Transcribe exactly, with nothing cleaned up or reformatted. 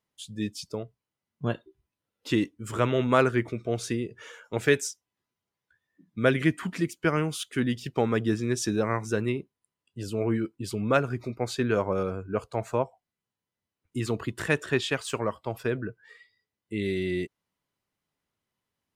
des Titans. Ouais. Qui est vraiment mal récompensé. En fait, malgré toute l'expérience que l'équipe a emmagasinée ces dernières années, ils ont, eu, ils ont mal récompensé leur, euh, leur temps fort. Ils ont pris très très cher sur leur temps faible. Et